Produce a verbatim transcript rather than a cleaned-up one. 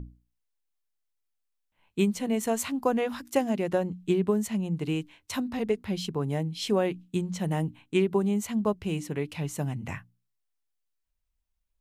인천에서 상권을 확장하려던 일본 상인들이 천팔백팔십오 년 시월 인천항 일본인 상법회의소를 결성한다.